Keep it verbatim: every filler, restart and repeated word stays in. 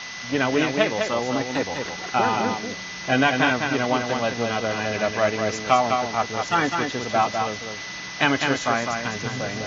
you know, we need a table, so we'll make a table. Um, and that kind of, you know, one thing led to another, and I ended up writing this column for Popular Science, which is about sort of amateur science kinds of things.